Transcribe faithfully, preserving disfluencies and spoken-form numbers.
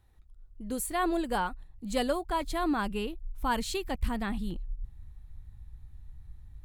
दुसरा मुलगा जलौकाच्या मागे फारशी कथा नाही.